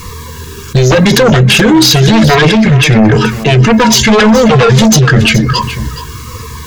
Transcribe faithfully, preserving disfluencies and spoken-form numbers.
Les habitants de Pieux se vivent de l'agriculture, et plus particulièrement de la viticulture.